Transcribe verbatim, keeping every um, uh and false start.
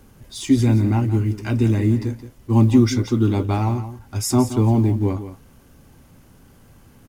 Suzanne Marguerite Adélaïde grandit au château de la Barre à Saint-Florent-des-Bois.